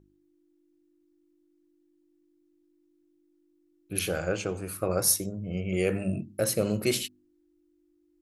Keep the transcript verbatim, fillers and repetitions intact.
Já, já ouvi falar sim. E é, mu- assim, eu nunca estive.